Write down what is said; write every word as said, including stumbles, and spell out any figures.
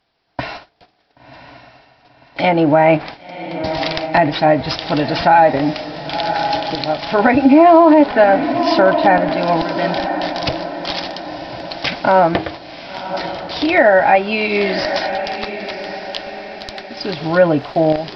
Anyway, I decided to just put it aside and give up for right now. I have to search how to do a ribbon. Um, here I used, this was really cool.